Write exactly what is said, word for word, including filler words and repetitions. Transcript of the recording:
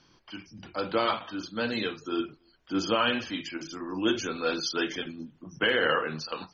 to adopt as many of the design features of religion as they can bear in some